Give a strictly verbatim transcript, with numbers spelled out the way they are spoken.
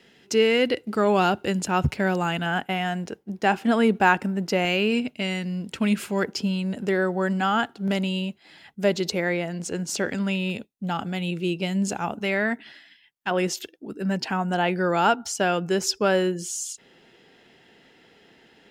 did grow up in South Carolina, and definitely back in the day in twenty fourteen, there were not many vegetarians and certainly not many vegans out there, at least in the town that I grew up. So this was